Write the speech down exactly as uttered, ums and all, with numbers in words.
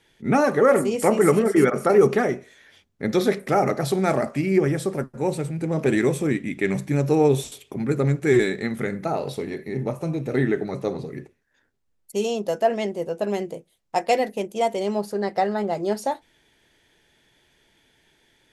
Nada que ver, Sí, Trump sí, es lo sí, menos sí, sí, libertario que sí. hay. Entonces, claro, acá son narrativas y es otra cosa, es un tema peligroso y, y que nos tiene a todos completamente enfrentados. Oye, es bastante terrible como estamos ahorita. Sí, totalmente, totalmente. Acá en Argentina tenemos una calma engañosa